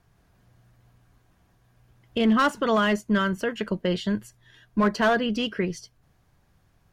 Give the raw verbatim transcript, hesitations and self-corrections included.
In hospitalized non-surgical patients, mortality decreased.